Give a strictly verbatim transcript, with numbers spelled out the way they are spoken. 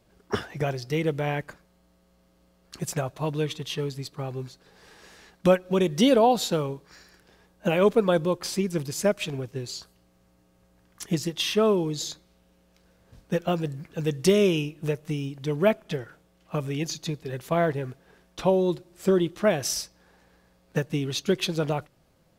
He got his data back. It's now published. It shows these problems. But what it did also, and I opened my book, Seeds of Deception, with this, is it shows that on the, on the day that the director of the institute that had fired him told thirty Press that the restrictions on Doctor